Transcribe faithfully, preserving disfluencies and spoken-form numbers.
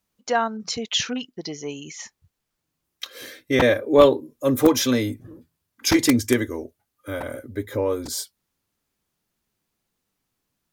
done to treat the disease? Yeah, well, unfortunately, treating's difficult uh, because